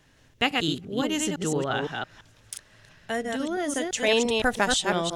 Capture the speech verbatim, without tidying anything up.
Becky, what is a doula? A doula is a trained professional